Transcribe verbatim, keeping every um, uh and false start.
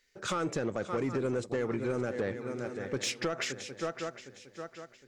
content of like what he did on this day or what he did on that day, but structure, structure, structure, structure.